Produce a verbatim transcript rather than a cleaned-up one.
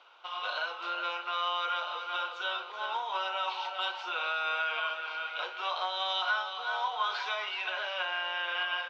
هب لنا رأفتك ورحمتك ودعاءك وخيرك